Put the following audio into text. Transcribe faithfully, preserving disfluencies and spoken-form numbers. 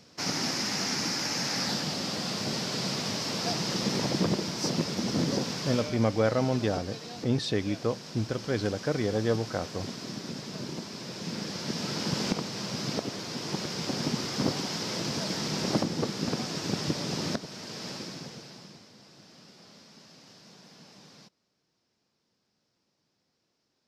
Nella prima guerra mondiale e in seguito intraprese la carriera di avvocato.